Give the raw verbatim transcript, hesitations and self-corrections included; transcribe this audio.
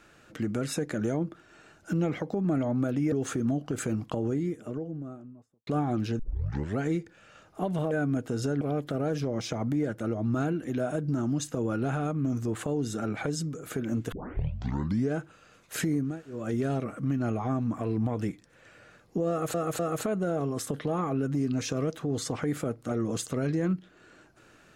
في برسك اليوم أن الحكومة العمالية في موقف قوي رغم أن استطلاعا جديد الرأي أظهر ما تزال تراجع شعبية العمال إلى أدنى مستوى لها منذ فوز الحزب في الانتخابات في مايو أيار من العام الماضي. وأفاد الاستطلاع الذي نشرته صحيفة الأستراليان